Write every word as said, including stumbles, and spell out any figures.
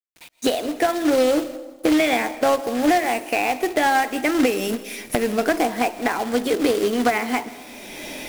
Giảm cân được. Cho nên là tôi cũng rất là khá thích uh, đi tắm biển, tại vì mình có thể hoạt động và giữ biển và